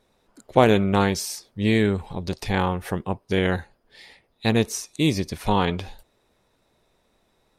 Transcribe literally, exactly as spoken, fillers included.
Quite a nice view of the town from up there, and it's easy to find.